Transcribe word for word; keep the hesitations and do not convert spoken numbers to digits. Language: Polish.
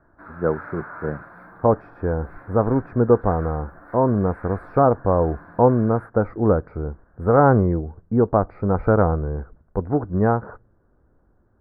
Rozdział szósty. Chodźcie, zawróćmy do Pana. On nas rozszarpał, On nas też uleczy. Zranił i opatrzy nasze rany. Po dwóch dniach